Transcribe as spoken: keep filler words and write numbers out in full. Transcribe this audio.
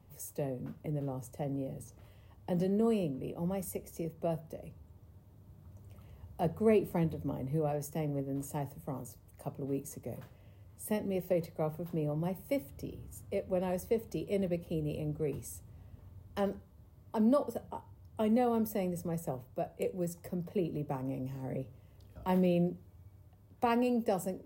stone in the last ten years. And annoyingly, on my sixtieth birthday, a great friend of mine who I was staying with in the south of France a couple of weeks ago sent me a photograph of me on my fifties, it, when I was fifty, in a bikini in Greece. And I'm not, I know I'm saying this myself, but it was completely banging, Harry. Yeah. I mean, banging doesn't